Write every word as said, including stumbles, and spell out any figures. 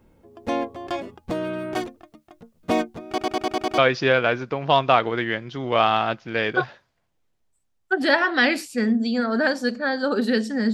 到一些来自东方大国的援助啊之类的。我觉得还蛮神经的。我当时看了之后，我觉得真的